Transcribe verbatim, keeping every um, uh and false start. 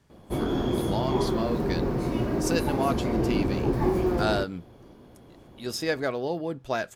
long smoke and sitting and watching the T V. Um, you'll see I've got a little wood platform